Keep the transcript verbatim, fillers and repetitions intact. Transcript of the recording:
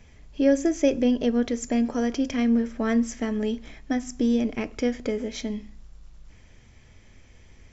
He also said being able to spend quality time with one's family must be an active decision